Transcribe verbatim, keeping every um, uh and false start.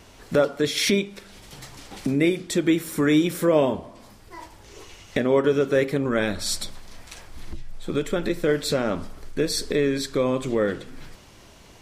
that the sheep need to be free from in order that they can rest. So the twenty-third Psalm, this is God's word.